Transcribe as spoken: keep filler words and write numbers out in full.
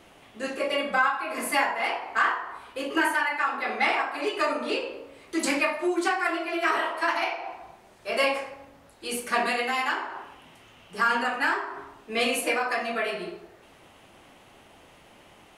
दूध के तेरे बाप के घर से आता है? हाँ, इतना सारा काम क्या मैं अकेली करूंगी? तुझे क्या पूजा करने के लिए यहाँ रखा है? ये देख, इस घर में रहना है ना, ध्यान रखना, मेरी सेवा करनी पड़ेगी।